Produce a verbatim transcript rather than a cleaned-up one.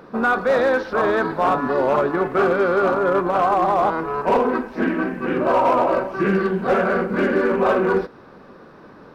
На вишиваною била, ой, чи мила, чи не мила.